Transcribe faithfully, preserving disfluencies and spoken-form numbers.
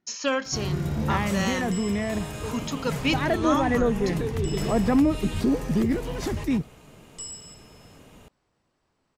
certain of them who took a bit longer to... और जम्मू देख रहे हो शक्ति